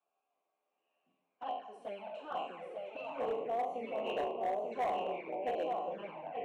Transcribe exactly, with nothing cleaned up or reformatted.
At the same time, people crossing the shop all the time,